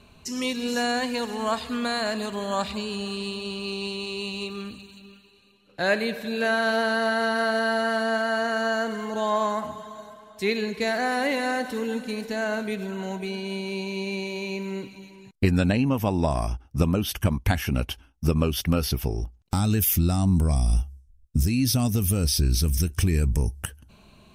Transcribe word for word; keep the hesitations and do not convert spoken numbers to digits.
بسم الله الرحمن الرحيم ألف لام را تلك آيات الكتاب المبين. In the name of Allah, the most compassionate, the most merciful. Alif Lam Ra. These are the verses of the clear book.